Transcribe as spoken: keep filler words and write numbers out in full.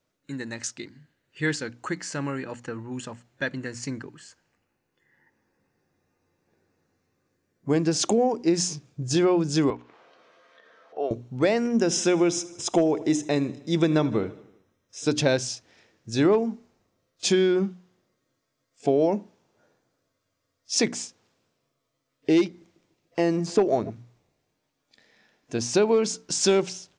in the next game. Here's a quick summary of the rules of badminton singles. When the score is zero zero, or when the server's score is an even number, such as zero, two, four, six, eight, and so on, the server serves